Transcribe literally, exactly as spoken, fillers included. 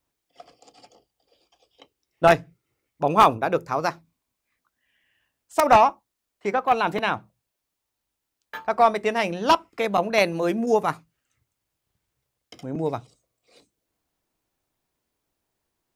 Đây, bóng hỏng đã được tháo ra. Sau đó thì các con làm thế nào? Các con mới tiến hành lắp cái bóng đèn mới mua vào. Mới mua vào.